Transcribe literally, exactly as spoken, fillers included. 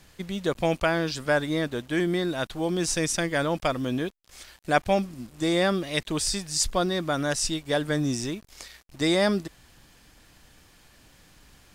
débit de pompage variant de deux mille à trois mille cinq cents gallons par minute. La pompe D M est aussi disponible en acier galvanisé. D M